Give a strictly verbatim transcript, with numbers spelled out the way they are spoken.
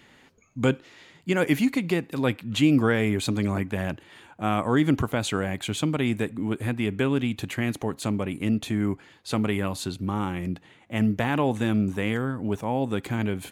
But, you know, if you could get like Jean Grey or something like that, uh, or even Professor X, or somebody that w- had the ability to transport somebody into somebody else's mind and battle them there with all the kind of